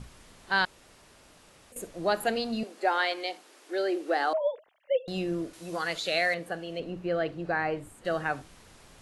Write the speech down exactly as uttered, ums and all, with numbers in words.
Um, what's something you've done really well that you, you want to share, and something that you feel like you guys still have